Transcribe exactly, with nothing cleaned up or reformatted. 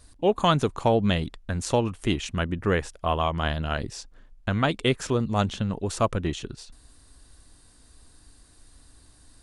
All kinds of cold meat and solid fish may be dressed a la mayonnaise, and make excellent luncheon or supper dishes.